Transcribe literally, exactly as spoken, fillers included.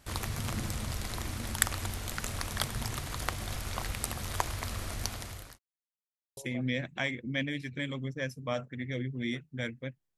Same है। आई मैंने भी जितने लोगों से ऐसे बात करी थी अभी हुई है घर पर,